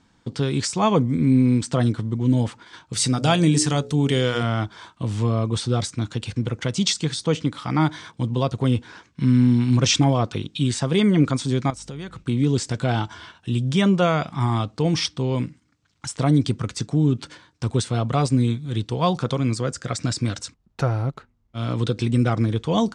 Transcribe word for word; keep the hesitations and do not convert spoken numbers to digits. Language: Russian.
Вот их слава, странников-бегунов, в синодальной литературе, в государственных каких-то бюрократических источниках, она вот была такой мрачноватой. И со временем, к концу девятнадцатого века, появилась такая легенда о том, что странники практикуют такой своеобразный ритуал, который называется «Красная смерть». Так. Вот этот легендарный ритуал